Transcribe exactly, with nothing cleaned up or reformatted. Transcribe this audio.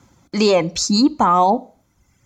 脸皮薄